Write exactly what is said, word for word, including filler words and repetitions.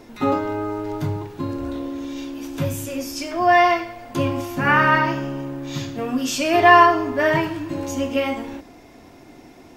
If this is to end in fire, then we should all burn together.